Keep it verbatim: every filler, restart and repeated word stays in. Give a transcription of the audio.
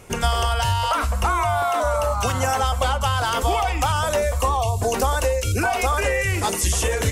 Non la, Kounya la pral pa la bon. Parle ko, pour tande, tande, ma petite chérie.